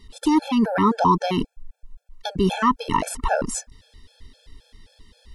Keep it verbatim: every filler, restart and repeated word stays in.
Can't hang around all day and be happy, I suppose.